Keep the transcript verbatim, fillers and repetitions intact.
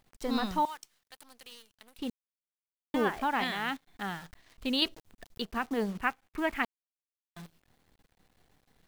จะมาโทษรัฐมนตรีอนุทินถูกเท่าไหร่นะอ่าทีนี้อีกพรรคหนึ่งพรรคเพื่อไทย